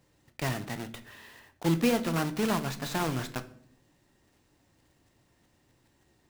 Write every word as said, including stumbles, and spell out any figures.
kääntänyt. Kun Pietolan tilavasta saunasta